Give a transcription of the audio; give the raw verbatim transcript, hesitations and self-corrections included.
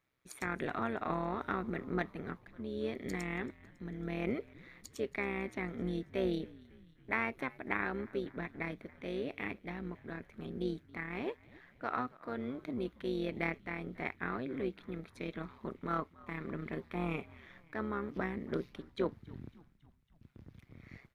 sao lỡ lỡ ao mật mật ngọc nia nám mình mến chia ca chẳng nghỉ tì đa chấp đàm bị bạt đài thực tế ai đa một đợt ngày đi tái có con thân kỳ đạt tài tại áo lùi nhầm chơi rồi hột một tạm đầm rời cả có mong ban đổi kịch chụp